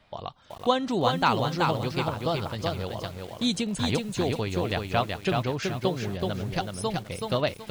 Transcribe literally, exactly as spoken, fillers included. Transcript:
了。关注完大龙之后，你就可以把段子分享给我了。一经采用，就会有两张郑州市动物园的门票送给各位。